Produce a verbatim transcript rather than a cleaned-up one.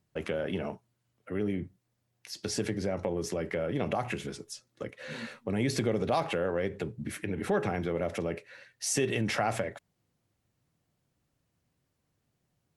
like a, you know, a really specific example is like, uh, you know, doctor's visits. Like when I used to go to the doctor, right, the, in the before times, I would have to like sit in traffic